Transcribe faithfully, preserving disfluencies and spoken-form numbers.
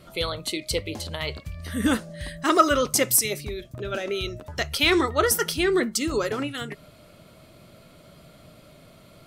feeling too tippy tonight. I'm a little tipsy, if you know what I mean. That camera, what does the camera do? I don't even understand.